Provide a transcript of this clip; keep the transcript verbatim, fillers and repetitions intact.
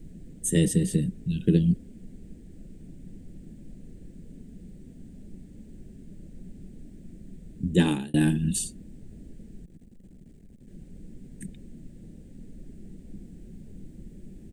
Sí, sí, sí, yo creo. Ya, ya. es-